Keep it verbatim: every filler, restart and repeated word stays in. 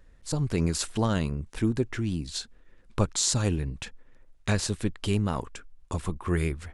Something is flying through the trees, but silent, as if it came out of a grave.